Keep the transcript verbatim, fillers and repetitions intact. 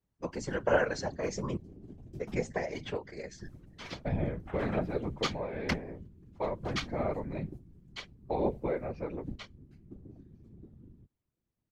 o que sirve para la resaca, ese mito, de qué está hecho o qué es. Eh, pueden hacerlo como de papa y carne, o pueden hacerlo